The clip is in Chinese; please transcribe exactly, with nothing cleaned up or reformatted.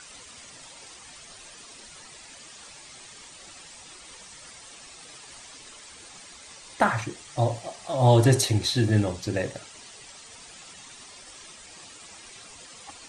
大学哦哦，在寝室那种之类的。